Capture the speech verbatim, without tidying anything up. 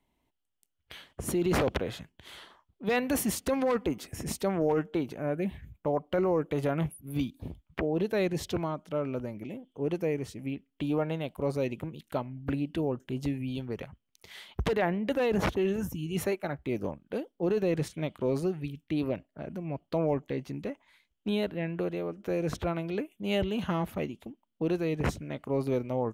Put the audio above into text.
series operation. When the system voltage system voltage അതായത് total voltage ആണ് V. അപ്പോൾ ഒരു തൈറിസ്റ്റർ മാത്രമേ ഉള്ളതെങ്കിൽ ഒരു തൈറിസ്റ്റർ വി ടി വണ്ണിന് അക്രോസ് ആയിരിക്കും ഈ കംപ്ലീറ്റ് വോൾട്ടേജ് വിയും വരിക. ഇപ്പോൾ രണ്ട് തൈറിസ്റ്റേഴ്സ് സീരീസ് ആയി കണക്ട് ചെയ്തുകൊണ്ട് ഒരു തൈറിസ്റ്ററിന് അക്രോസ് വി ടി വൺ അതായത് മൊത്തം വോൾട്ടേജിൻ്റെ നിയർ രണ്ട് ഒരേപോലത്തെ തൈറിസ്റ്റർ ആണെങ്കിൽ നിയർലി ഹാഫ് ആയിരിക്കും ഒരു തൈറിസ്റ്ററിന് അക്രോസ് വരുന്ന വോൾട്ടേജ്.